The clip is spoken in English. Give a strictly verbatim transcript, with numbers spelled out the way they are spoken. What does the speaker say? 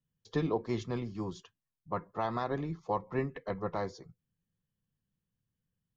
Still occasionally used, but primarily for print advertising.